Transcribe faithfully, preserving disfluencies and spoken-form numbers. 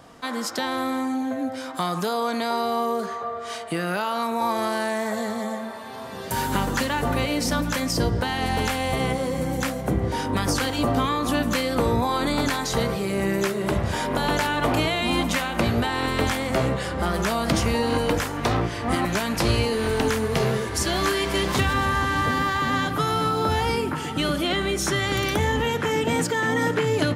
This down, although I know you're all I want. How could I crave something so bad? My sweaty palms reveal a warning I should hear, but I don't care, you drive me mad. I'll ignore the truth and run to you, so we could drive away. You'll hear me say everything is gonna be okay.